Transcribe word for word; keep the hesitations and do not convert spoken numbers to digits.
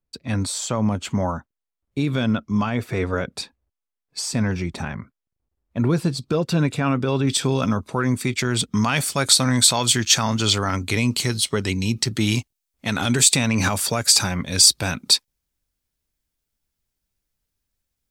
and so much more. Even my favorite, Synergy Time. And with its built-in accountability tool and reporting features, MyFlexLearning solves your challenges around getting kids where they need to be and understanding how flex time is spent.